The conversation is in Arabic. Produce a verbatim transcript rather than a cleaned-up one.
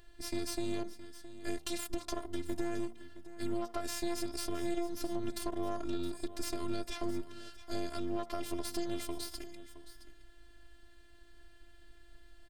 سياسية. كيف نقرأ بالبداية الواقع السياسي الإسرائيلي ثم نتفرع للتساؤلات حول الواقع الفلسطيني الفلسطيني